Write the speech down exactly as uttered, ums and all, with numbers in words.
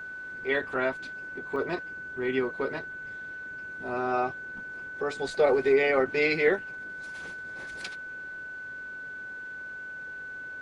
aircraft equipment, radio equipment. Uh, first we'll start with the A R B here.